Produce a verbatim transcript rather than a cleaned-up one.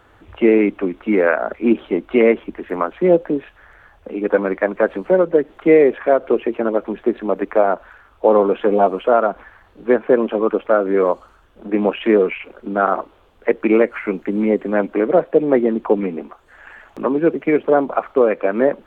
και η Τουρκία είχε και έχει τη σημασία της για τα αμερικανικά συμφέροντα και εσχάτως έχει αναβαθμιστεί σημαντικά ο ρόλος Ελλάδος. Άρα δεν θέλουν σε αυτό το στάδιο δημοσίως να επιλέξουν τη μία ή την άλλη πλευρά, στέλνουν ένα γενικό μήνυμα. Νομίζω ότι ο κύριος Τραμπ αυτό έκανε.